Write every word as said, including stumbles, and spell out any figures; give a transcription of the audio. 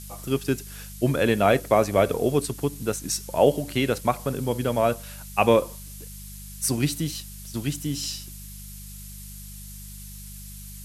abdriftet, um L A Knight quasi weiter over zu putten. Das ist auch okay, das macht man immer wieder mal. Aber so richtig, so richtig